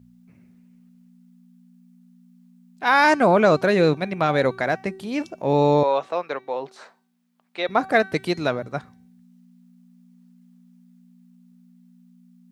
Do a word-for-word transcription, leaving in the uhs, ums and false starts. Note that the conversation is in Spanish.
Ah, no, la otra yo me animaba a ver o Karate Kid o Thunderbolts. Que más Karate Kid, la verdad.